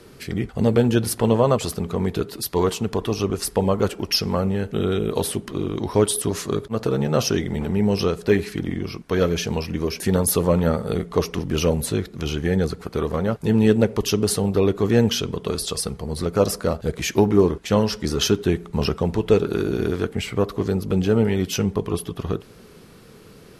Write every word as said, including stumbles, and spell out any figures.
chwili. Ona będzie dysponowana przez ten komitet społeczny po to, żeby wspomagać utrzymanie osób, uchodźców na terenie naszej gminy. Mimo że w tej chwili już pojawia się możliwość finansowania kosztów bieżących, wyżywienia, zakwaterowania, niemniej jednak potrzeby są daleko większe, bo to jest czasem pomoc lekarska, jakiś ubiór, książki, zeszyty, może komputer w jakimś przypadku, więc będziemy mieli czym po prostu trochę